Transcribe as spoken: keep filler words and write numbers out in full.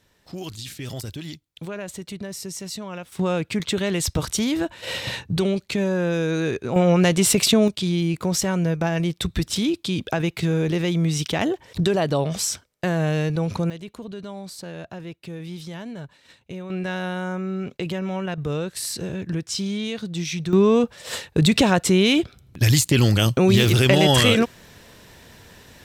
cours, différents ateliers. Voilà, c'est une association à la fois culturelle et sportive. Donc, euh, on a des sections qui concernent bah, les tout-petits, qui, avec euh, l'éveil musical, de la danse. Euh, donc, on a des cours de danse euh, avec euh, Viviane. Et on a euh, également la boxe, euh, le tir, du judo, euh, du karaté. La liste est longue, hein. Oui, il y a vraiment, elle est très longue. Euh...